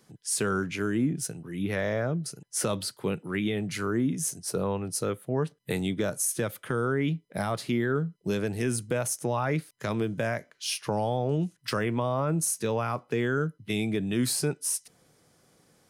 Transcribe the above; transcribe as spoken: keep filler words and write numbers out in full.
surgeries and rehabs and subsequent re-injuries and so on and so forth. And you've got Steph Curry out here living his best life, coming back strong. Draymond still out there being a nuisance.